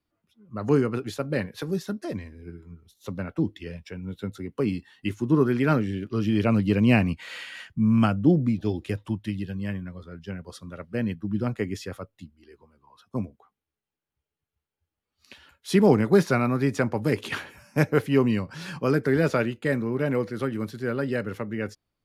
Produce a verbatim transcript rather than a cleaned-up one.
Ma voi vi sta bene? Se voi sta bene, sta bene a tutti, eh? Cioè, nel senso che poi il futuro dell'Iran lo diranno gli iraniani, ma dubito che a tutti gli iraniani una cosa del genere possa andare bene, e dubito anche che sia fattibile come cosa. Comunque, Simone, questa è una notizia un po' vecchia, figlio mio. Ho letto che lei sta arricchendo l'uranio oltre i soldi consentiti dalla I A E per fabbricarsi